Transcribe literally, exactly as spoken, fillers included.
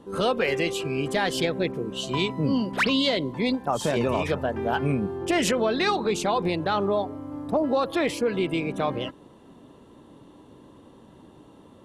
河北的曲艺家协会主席，嗯，崔彦军写的一个本子，嗯，这是我六个小品当中通过最顺利的一个小品。